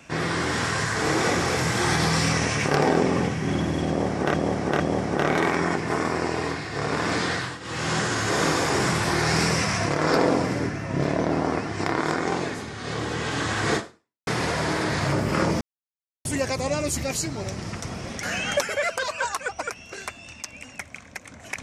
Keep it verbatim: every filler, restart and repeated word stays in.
Για κατανάλωση καυσίμου, ρε.